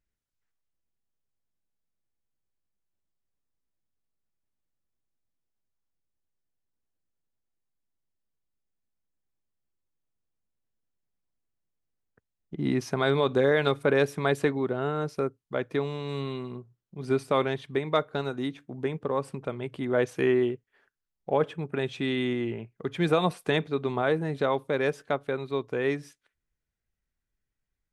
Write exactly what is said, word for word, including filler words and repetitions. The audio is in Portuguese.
Isso é mais moderno, oferece mais segurança, vai ter um, uns restaurantes bem bacana ali, tipo, bem próximo também, que vai ser ótimo pra gente otimizar nosso tempo e tudo mais, né? Já oferece café nos hotéis.